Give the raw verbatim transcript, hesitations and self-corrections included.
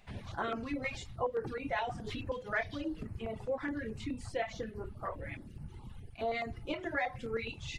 Um, we reached over three thousand people directly in four hundred two sessions of programming. And indirect reach